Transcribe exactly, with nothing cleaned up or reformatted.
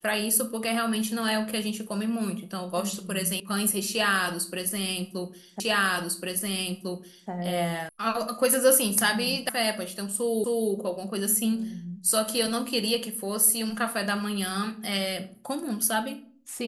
para isso, porque realmente não é o que a gente come muito. Então, eu gosto, por exemplo, pães recheados, por exemplo, recheados, por exemplo, é, coisas assim, sabe? Café, pode ter um suco, suco, alguma coisa assim. Só que eu não queria que fosse um café da manhã é, comum, sabe? Sim.